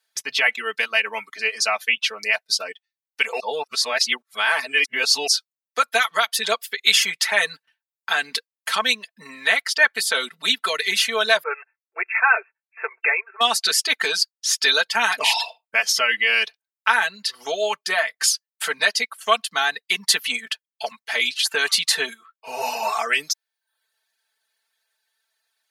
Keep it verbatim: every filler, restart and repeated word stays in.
It's the Jaguar a bit later on because it is our feature on the episode. But all precisely fine vessels. But that wraps it up for issue ten. And coming next episode, we've got issue eleven, which has some Games Master stickers still attached. Oh, that's so good. And Raw Decks, Frenetic Frontman interviewed on page thirty-two. Oh, our in-